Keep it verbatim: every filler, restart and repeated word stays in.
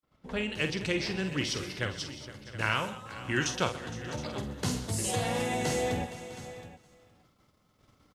Plain Education and Research Council. Now, here's Tucker.